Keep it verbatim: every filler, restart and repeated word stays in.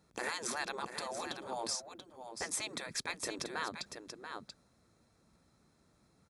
The hands led him up to a wooden horse, and seemed to expect him to mount.